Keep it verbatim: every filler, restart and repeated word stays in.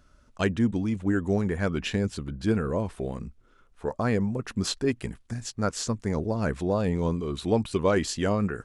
I do believe we are going to have the chance of a dinner off one, for I am much mistaken if that's not something alive lying on those lumps of ice yonder.